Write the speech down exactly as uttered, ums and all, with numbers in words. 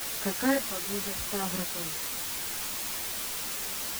Какая погода в Ставрополе?